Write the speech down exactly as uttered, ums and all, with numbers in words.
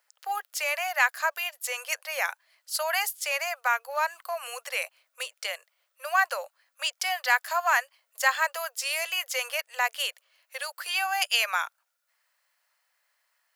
ᱯᱩᱨ ᱪᱮᱬᱮ ᱨᱟᱠᱷᱟᱵᱤᱨ ᱡᱮᱜᱮᱫ ᱨᱮᱭᱟᱜ ᱥᱚᱨᱮᱥ ᱪᱮᱬᱮ ᱵᱟᱜᱽᱣᱟᱱ ᱠᱚ ᱢᱩᱫᱽᱨᱮ ᱢᱤᱫᱴᱟᱝ᱾ ᱱᱚᱣᱟ ᱫᱚ ᱢᱤᱫᱴᱟᱝ ᱨᱟᱠᱷᱟᱣᱟᱱ ᱡᱟᱦᱟᱸ ᱫᱚ ᱡᱤᱭᱟᱹᱞᱤ ᱡᱮᱜᱮᱫ ᱞᱟᱹᱜᱤᱫ ᱨᱩᱠᱷᱤᱭᱟᱹᱣᱮ ᱮᱢᱟ ᱾